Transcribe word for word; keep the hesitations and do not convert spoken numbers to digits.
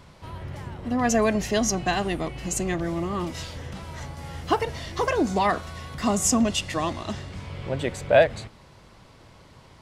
Otherwise I wouldn't feel so badly about pissing everyone off. How could, how could a LARP cause so much drama? What'd you expect?